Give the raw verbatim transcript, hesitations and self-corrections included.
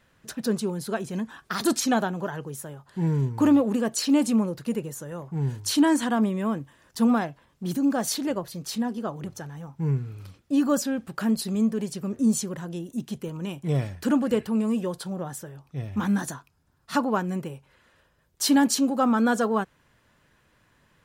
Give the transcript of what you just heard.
철전 지원수가 이제는 아주 친하다는 걸 알고 있어요. 음. 그러면 우리가 친해지면 어떻게 되겠어요? 음. 친한 사람이면 정말 믿음과 신뢰가 없이는 친하기가 어렵잖아요. 음. 이것을 북한 주민들이 지금 인식을 하기 있기 때문에 예. 트럼프 대통령이 요청으로 왔어요. 예. 만나자 하고 왔는데 친한 친구가 만나자고 왔